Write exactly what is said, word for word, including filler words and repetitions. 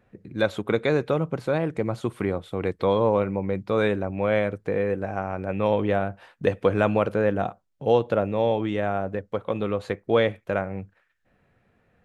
La, su- creo que de todos los personajes el que más sufrió, sobre todo el momento de la muerte de la, la novia, después la muerte de la otra novia, después cuando lo secuestran.